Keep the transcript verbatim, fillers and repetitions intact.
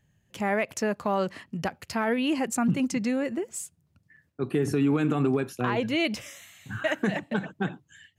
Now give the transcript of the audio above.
character called Daktari had something to do with this? Okay, so you went on the website. I did.